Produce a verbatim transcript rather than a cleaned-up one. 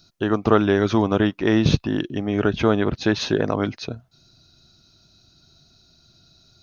Ei kontrolli ega suuna riik Eesti immigratsiooniprotsessi enam üldse.